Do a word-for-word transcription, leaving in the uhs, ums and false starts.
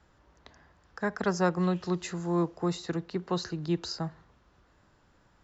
как разогнуть лучевую кость руки после гипса